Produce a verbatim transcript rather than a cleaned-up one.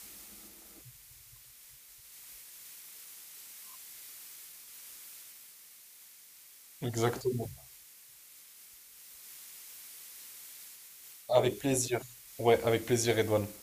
Exactement. Avec plaisir. Ouais, avec plaisir, Edouane.